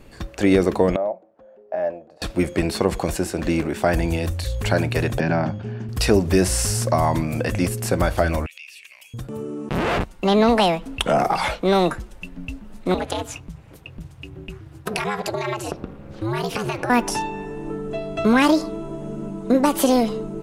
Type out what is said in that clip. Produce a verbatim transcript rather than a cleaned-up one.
three years ago now, and we've been sort of consistently refining it, trying to get it better till this um, at least semi-final release, you know. Ah. Nunga. Nunga tete. Kama kutu kuna mati. Mwari father God. Mwari. Mbatsiriwe.